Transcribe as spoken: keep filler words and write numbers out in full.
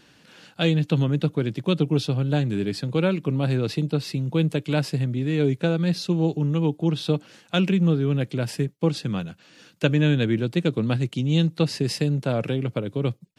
Hay en estos momentos cuarenta y cuatro cursos online de dirección coral con más de doscientas cincuenta clases en video y cada mes subo un nuevo curso al ritmo de una clase por semana. También hay una biblioteca con más de quinientos sesenta arreglos para coros